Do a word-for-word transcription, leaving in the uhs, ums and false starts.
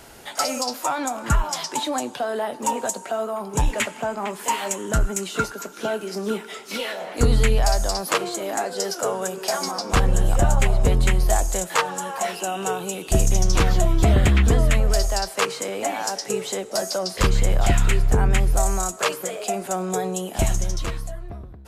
How you gon' front on me? Bitch, you ain't plug like me. You got the plug on me. Got the plug on feet. I ain't loving these streets cause the plug is me. Usually I don't say shit. I just go and count my money. All these bitches acting funny cause I'm out here getting money. Yeah. Miss me with that fake shit. Yeah, I peep shit but don't say shit. All these diamonds on my bracelet came from money I've been chasing.